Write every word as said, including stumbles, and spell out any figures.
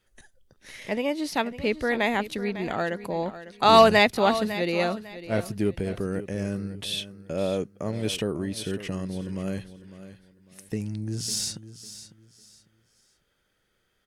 I think I just have I a paper I and I have to read an article. article. Oh, and then I have to watch oh, this video. video. I have to do a paper, and uh, I'm going to start research on one of my things.